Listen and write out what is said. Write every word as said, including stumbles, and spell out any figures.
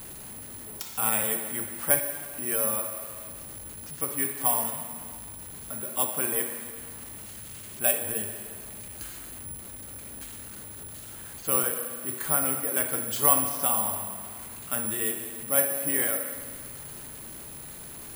I, you press your tip of your tongue on the upper lip like this. So you kind of get like a drum sound on the right here